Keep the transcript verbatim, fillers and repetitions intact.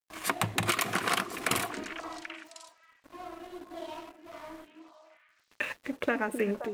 Clara singt.